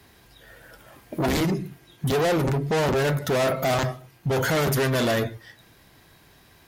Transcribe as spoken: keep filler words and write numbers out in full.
Will lleva al grupo a ver actuar a Boca Adrenaline.